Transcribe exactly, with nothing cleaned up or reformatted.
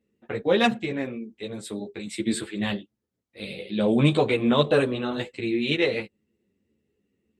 precuelas tienen, tienen su principio y su final. Eh, lo único que no terminó de escribir es